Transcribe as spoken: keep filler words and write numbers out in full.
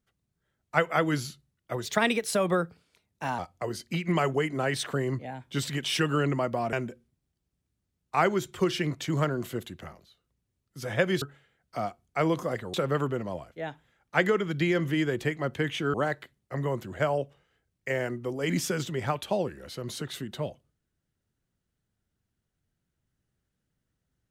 I, I was I was trying to get sober. Uh, I was eating my weight in ice cream yeah. just to get sugar into my body. And I was pushing two hundred fifty pounds. It's the heaviest uh, I look like a I've ever been in my life. Yeah. I go to the D M V. They take my picture. Wreck. I'm going through hell. And the lady says to me, how tall are you? I said, I'm six feet tall.